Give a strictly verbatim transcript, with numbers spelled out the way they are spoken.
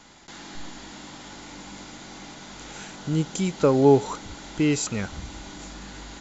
никита лох песня